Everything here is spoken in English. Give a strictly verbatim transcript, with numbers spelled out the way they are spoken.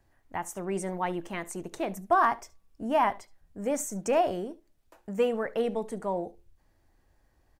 That's the reason why you can't see the kids. But yet, this day, they were able to go